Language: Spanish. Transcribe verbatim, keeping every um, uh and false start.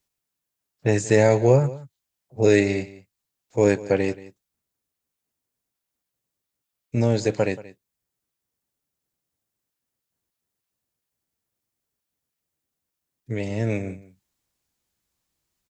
¿Es de agua o de, o de pared? No es de pared. Bien.